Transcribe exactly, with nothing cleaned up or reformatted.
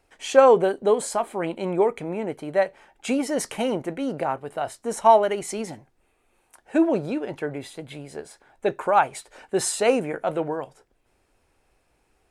Show the, those suffering in your community that Jesus came to be God with us this holiday season. Who will you introduce to Jesus, the Christ, the Savior of the world?